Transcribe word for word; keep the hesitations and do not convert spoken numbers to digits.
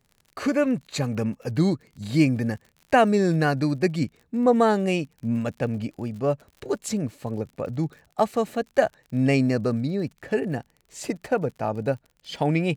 ꯈꯨꯗꯝ ꯆꯥꯡꯗꯝ ꯑꯗꯨ ꯌꯦꯡꯗꯅ ꯇꯥꯃꯤꯜ ꯅꯥꯗꯨꯗꯒꯤ ꯃꯃꯥꯡꯉꯩ ꯃꯇꯝꯒꯤ ꯑꯣꯏꯕ ꯄꯣꯠꯁꯤꯡ ꯐꯪꯂꯛꯄ ꯑꯗꯨ ꯑꯐ-ꯐꯠꯇ ꯅꯩꯅꯕ ꯃꯤꯑꯣꯏ ꯈꯔꯅ ꯁꯤꯊꯕ ꯇꯥꯕꯗ ꯁꯥꯎꯅꯤꯡꯉꯤ ꯫